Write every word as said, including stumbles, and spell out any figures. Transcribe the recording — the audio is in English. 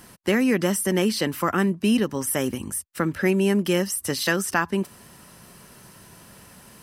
They're your destination for unbeatable savings, from premium gifts to show-stopping